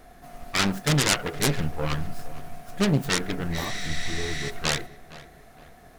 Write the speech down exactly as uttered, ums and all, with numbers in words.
On standard application forms, students are given lots and fields with right.